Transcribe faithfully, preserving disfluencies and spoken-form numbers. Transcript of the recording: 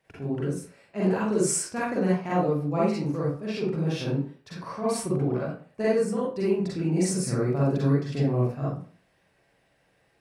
borders, and others stuck in the hell of waiting for official permission to cross the border that is not deemed to be necessary by the Director-General of Health.